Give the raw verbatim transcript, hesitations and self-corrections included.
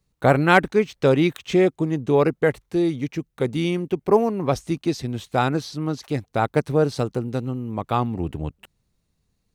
کرناٹکٕچ تٲریخ چھےٚ کُنہِ دورٕ پٮ۪ٹھٕ تہٕ یہِ چھُ قٔدیٖم تہٕ پرٛون وسطی کِس ہندوستانَس منٛز کینٛہہ طاقتور سلطنتن ہُنٛد مقام روٗدمُت۔